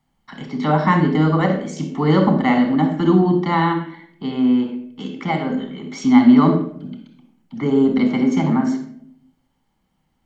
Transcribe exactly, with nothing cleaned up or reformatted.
Estoy trabajando y tengo que comer, si puedo comprar alguna fruta, eh, eh, claro, eh, sin almidón, de preferencia la más